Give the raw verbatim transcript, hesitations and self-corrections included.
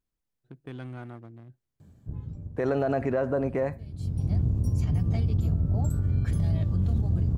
फिर तेलंगाना बना है। तेलंगाना की राजधानी क्या है? 을 치미는 사닥 달리기였고 그날 운동복을